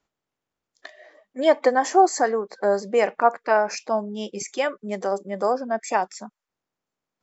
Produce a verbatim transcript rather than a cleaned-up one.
Нет, ты нашел салют, э, Сбер, как-то, что мне и с кем не, дол- не должен общаться.